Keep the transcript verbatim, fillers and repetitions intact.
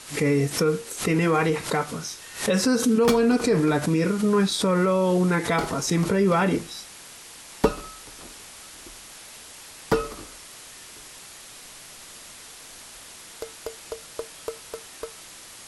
Que esto tiene varias capas. Eso es lo bueno, que Black Mirror no es solo una capa, siempre hay varias.